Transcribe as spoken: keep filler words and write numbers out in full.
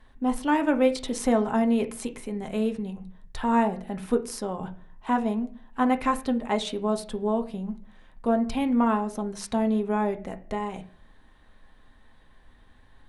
Maslova reached her cell only at six in the evening, tired and footsore, having, unaccustomed as she was to walking, gone ten miles on the stony road that day.